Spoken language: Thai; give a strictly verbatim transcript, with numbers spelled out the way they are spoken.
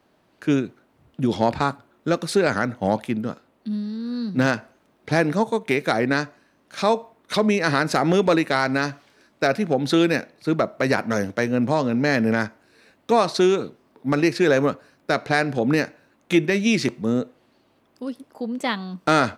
คืออยู่หอพักแล้วก็ซื้ออาหารหอกินด้วยนะแพลนเขาก็เก๋ไก๋นะเขาเขามีอาหารสามมื้อบริการนะแต่ที่ผมซื้อเนี่ยซื้อแบบประหยัดหน่อยไปเงินพ่อเงินแม่เนี่ยนะก็ซื้อมันเรียกชื่ออะไรมั้งแต่แพลนผมเนี่ยกินได้ยี่สิบมื้ออุ้ยคุ้มจังอ่า